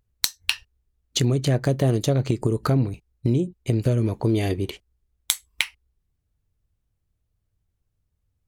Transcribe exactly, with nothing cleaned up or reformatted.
Kimwe kya kataano ky'akakiikuro kamwe ni emitwaro makumi abiri.